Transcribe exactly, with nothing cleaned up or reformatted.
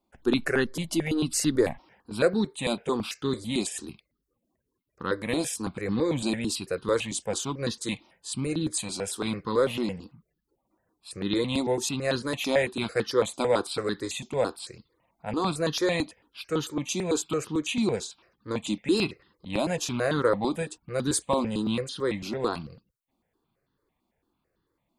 Прекратите винить себя. Забудьте о том, что если. Прогресс напрямую зависит от вашей способности смириться со своим положением. Смирение вовсе не означает «я хочу оставаться в этой ситуации». Оно означает, что случилось, то случилось, но теперь я начинаю работать над исполнением своих желаний.